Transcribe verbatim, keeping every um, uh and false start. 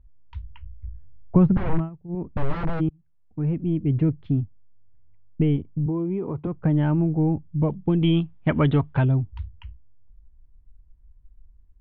kosgal mako e wari o hebi be jokki be bo wi o tokka nyamugo babbundi heba jokka law